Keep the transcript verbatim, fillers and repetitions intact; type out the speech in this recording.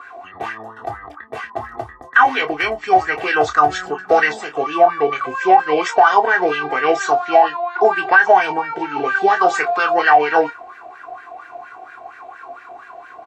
Aunque Prudencio de los constructores de gobierno me gobierno es palabra de interés social, ubicado en un privilegiado sector de la Europa.